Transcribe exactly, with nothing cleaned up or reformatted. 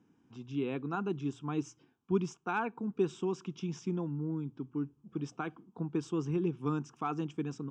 de, de ego, nada disso, mas por estar com pessoas que te ensinam muito, por, por estar com pessoas relevantes, que fazem a diferença no